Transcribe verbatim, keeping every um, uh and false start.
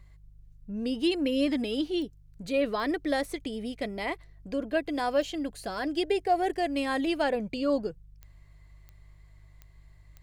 मिगी मेद नेईं ही जे वन प्लस टीवी कन्नै दुर्घटनावश नुकसान गी बी कवर करने आह्‌ली वारंटी होग।